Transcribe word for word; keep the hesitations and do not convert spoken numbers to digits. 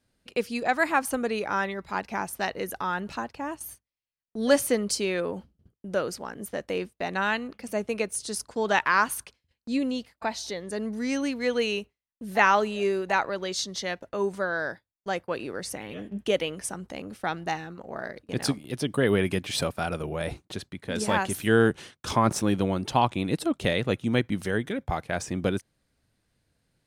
If you ever have somebody on your podcast that is on podcasts, listen to those ones that they've been on, because I think it's just cool to ask unique questions and really, really value that relationship over, like what you were saying, getting something from them, or, you it's know. A, it's a great way to get yourself out of the way, just because yes. like if you're constantly the one talking, it's okay. Like you might be very good at podcasting, but it's